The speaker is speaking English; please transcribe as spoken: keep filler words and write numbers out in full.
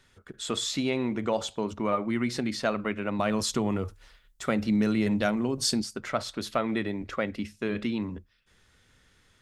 So seeing the Gospels go out, we recently celebrated a milestone of twenty million downloads since the Trust was founded in twenty thirteen.